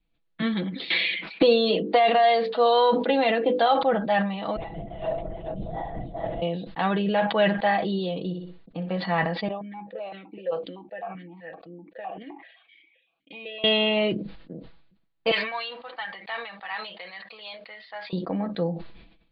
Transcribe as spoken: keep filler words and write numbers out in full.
Ujú. Sí, te agradezco primero que todo por darme obviamente la oportunidad de abrir la puerta y, y empezar a hacer una prueba piloto para manejar tu carga. Eh, es muy importante también para mí tener clientes así como tú,